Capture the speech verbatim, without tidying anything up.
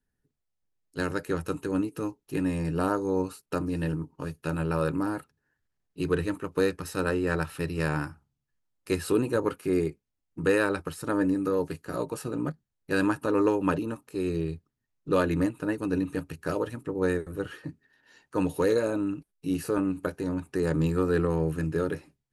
La verdad que bastante bonito. Tiene lagos, también el, o están al lado del mar. Y por ejemplo, puedes pasar ahí a la feria, que es única porque ve a las personas vendiendo pescado, cosas del mar. Y además están los lobos marinos que los alimentan ahí cuando limpian pescado, por ejemplo, puedes ver cómo juegan y son prácticamente amigos de los vendedores.